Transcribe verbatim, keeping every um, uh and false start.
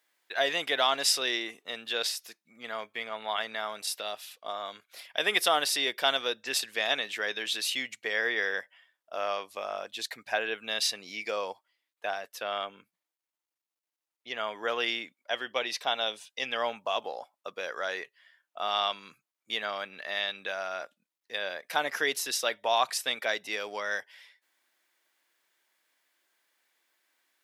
I think it honestly, and just, you know, being online now and stuff, um, I think it's honestly a kind of a disadvantage, right? There's this huge barrier of uh, just competitiveness and ego that, um, you know, really everybody's kind of in their own bubble a bit, right? Um, you know, and, and uh, uh, kind of creates this like box think idea where